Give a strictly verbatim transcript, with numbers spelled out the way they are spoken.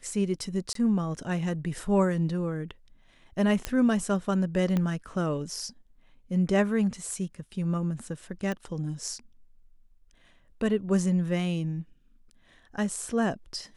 succeeded to the tumult I had before endured, and I threw myself on the bed in my clothes, endeavoring to seek a few moments of forgetfulness. But it was in vain. I slept,